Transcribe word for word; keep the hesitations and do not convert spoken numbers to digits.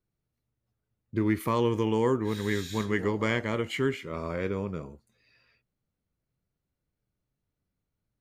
Do we follow the Lord when we when we go back out of church? I don't know.